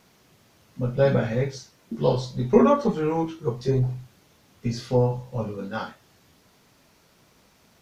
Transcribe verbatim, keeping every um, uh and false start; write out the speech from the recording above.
multiplied by x plus the product of the root we obtain is four all over nine.